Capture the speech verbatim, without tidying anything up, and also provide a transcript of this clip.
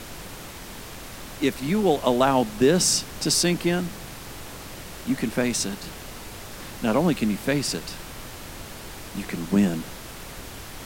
if you will allow this to sink in, you can face it. Not only can you face it, you can win.